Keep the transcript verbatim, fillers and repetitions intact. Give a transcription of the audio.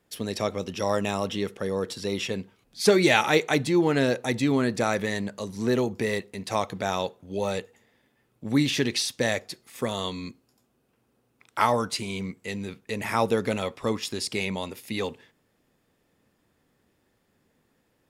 when they talk about the jar analogy of prioritization. So yeah, I, I do want to I do want to dive in a little bit and talk about what we should expect from our team in the in how they're going to approach this game on the field.